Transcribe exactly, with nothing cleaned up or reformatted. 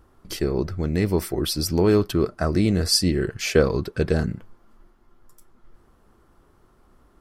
Killed when naval forces loyal to Ali Nasir shelled Aden.